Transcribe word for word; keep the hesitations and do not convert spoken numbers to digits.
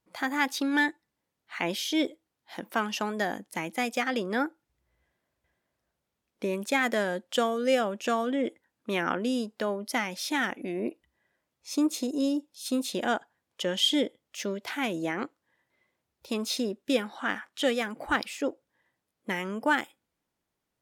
踏踏青吗？还是很放松的宅在家里呢？连假的周六周日，苗栗都在下雨，星期一、星期二则是出太阳。天气变化这样快速，难怪